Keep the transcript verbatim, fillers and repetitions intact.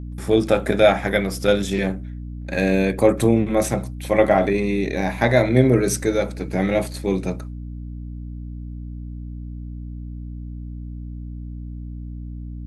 طفولتك كده حاجة نوستالجيا. آه، كرتون مثلا كنت بتتفرج عليه، آه، حاجة ميموريز كده كنت بتعملها في طفولتك.